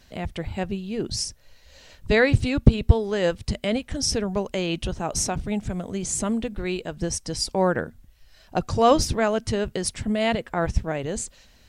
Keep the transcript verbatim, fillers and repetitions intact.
after heavy use. Very few people live to any considerable age without suffering from at least some degree of this disorder. A close relative is traumatic arthritis,